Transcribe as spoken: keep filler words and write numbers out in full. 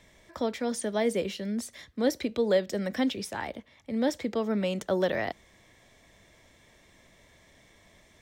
Cultural civilizations, most people lived in the countryside, and most people remained illiterate.